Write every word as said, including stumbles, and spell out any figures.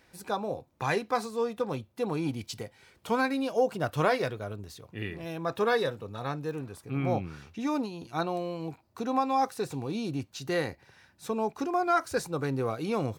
しかもバイパス沿いとも言ってもいい立地で、隣に大きなトライアルがあるんですよ、えええーまあ、トライアルと並んでるんですけども、うん、非常に、あのー、車のアクセスもいい立地で、その車のアクセスの便ではイオン